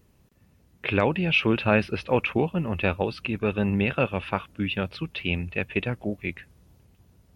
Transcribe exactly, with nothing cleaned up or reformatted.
Claudia Schultheis ist Autorin und Herausgeberin mehrerer Fachbücher zu Themen der Pädagogik.